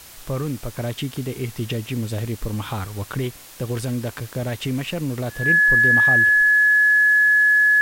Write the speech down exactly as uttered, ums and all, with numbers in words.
پرون په کراچي کې د احتجاجي مظاهرې پر مهال وکړې. د غورځنګ د کراچي مشر نور الله ترین پر دې مهال